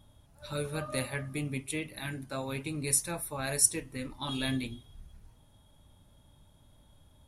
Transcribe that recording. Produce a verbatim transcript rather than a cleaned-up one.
However, they had been betrayed and the waiting Gestapo arrested them on landing.